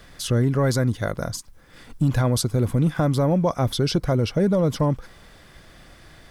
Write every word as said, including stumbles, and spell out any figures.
اسرائیل رایزنی کرده است. این تماس تلفنی همزمان با افزایش تلاش‌های دونالد ترامپ